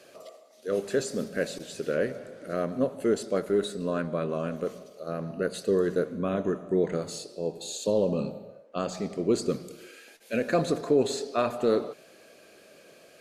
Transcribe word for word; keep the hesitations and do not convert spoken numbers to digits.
the Old Testament passage today, um, not verse by verse and line by line, but um, that story that Margaret brought us of Solomon asking for wisdom. And it comes, of course, after